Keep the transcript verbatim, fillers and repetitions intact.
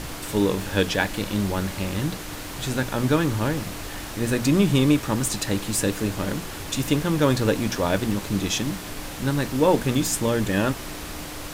full of her jacket in one hand. She's like, I'm going home. And he's like, didn't you hear me promise to take you safely home? Do you think I'm going to let you drive in your condition? And I'm like, whoa, can you slow down?